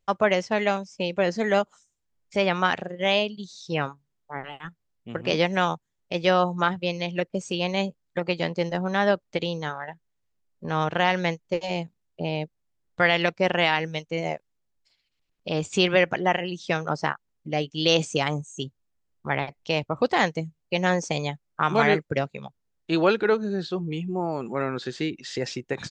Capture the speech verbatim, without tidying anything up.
O por eso lo, sí, por eso lo se llama religión, ¿verdad? Porque Ujú. ellos no, ellos más bien es lo que siguen, es, lo que yo entiendo es una doctrina, ¿verdad? No realmente eh, para lo que realmente eh, sirve la religión, o sea, la iglesia en sí, ¿verdad? Que es pues justamente que nos enseña a amar Bueno, al prójimo. igual creo que Jesús mismo, bueno, no sé si, si así